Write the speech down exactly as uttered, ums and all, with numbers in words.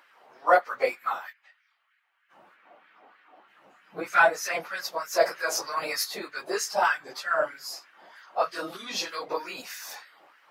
reprobate mind. We find the same principle in Second Thessalonians two, but this time the terms of delusional belief.